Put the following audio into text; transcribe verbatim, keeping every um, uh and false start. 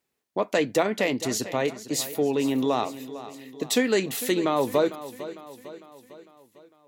What they don't anticipate is falling in love. The two lead female vocals